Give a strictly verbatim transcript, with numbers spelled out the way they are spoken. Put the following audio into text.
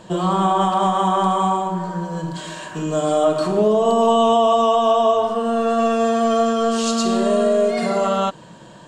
Na głowę ścieka.